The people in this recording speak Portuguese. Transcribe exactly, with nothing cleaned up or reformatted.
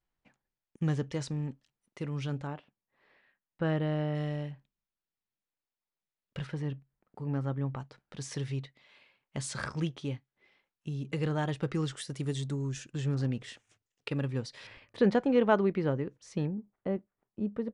Mas apetece-me ter um jantar para, para fazer cogumelos à abelhão pato, para servir essa relíquia e agradar as papilas gustativas dos, dos meus amigos, que é maravilhoso. Portanto, já tinha gravado o episódio, sim, uh, e depois